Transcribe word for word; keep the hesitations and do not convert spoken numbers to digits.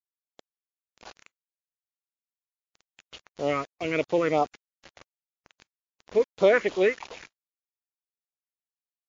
Alright, I'm going to pull him up. Hooked perfectly.